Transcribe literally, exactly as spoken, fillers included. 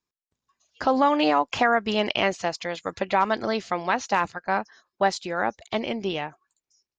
Colonial Caribbean ancestors were predominantly from West Africa, West Europe, and India.